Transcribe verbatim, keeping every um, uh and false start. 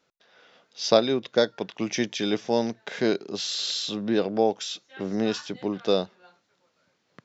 салют как подключить телефон к sberbox вместо пульта